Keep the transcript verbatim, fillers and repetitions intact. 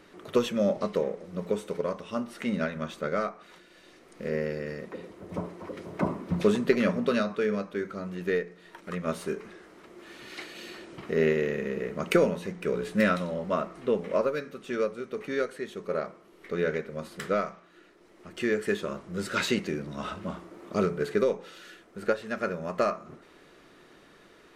今年もあと残すところあと半月になりましたが、えー、個人的には本当にあっという間という感じであります。えーまあ、今日の説教ですね、あの、まあ、どうもアドベント中はずっと旧約聖書から取り上げてますが、旧約聖書は難しいというのが、まあ、あるんですけど、難しい中でもまた